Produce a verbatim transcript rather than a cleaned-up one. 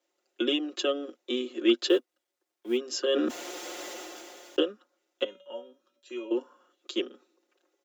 Lim Cherng Yih Richard, Vincent and Ong Tjoe Kim.